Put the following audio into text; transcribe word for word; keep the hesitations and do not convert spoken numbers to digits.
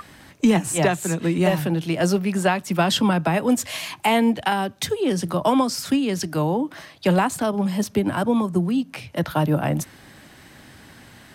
Yes, yes, definitely. Yeah. Definitely. Also wie gesagt, sie war schon mal bei uns. And uh, two years ago, almost three years ago, your last album has been Album of the Week at Radio eins.